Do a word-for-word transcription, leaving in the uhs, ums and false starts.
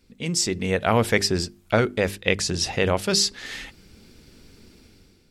in Sydney at O F X's, O F X's head office.